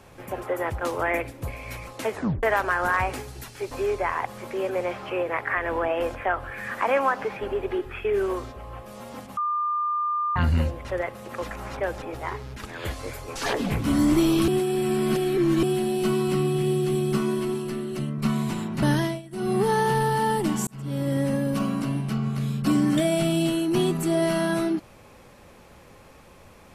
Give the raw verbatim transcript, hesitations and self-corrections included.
Something that the Lord has put on my life to do that, to be in ministry in that kind of way. And so I didn't want the C D to be too mm-hmm. so that people could still do that. That was this new project. Believe me by the water still, you lay me down.